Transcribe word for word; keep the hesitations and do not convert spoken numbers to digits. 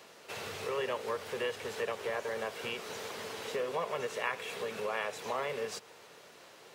really don't work for this because they don't gather enough heat. So you want one that's actually glass. Mine is